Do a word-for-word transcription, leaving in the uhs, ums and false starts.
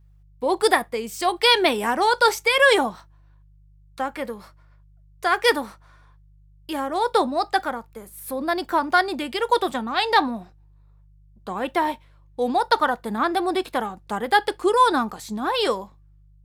僕だって一生懸命やろうとしてるよ。だけどだけどやろうと思ったからってそんなに簡単にできることじゃないんだもん。だいたい思ったからって何でもできたら誰だって苦労なんかしないよ。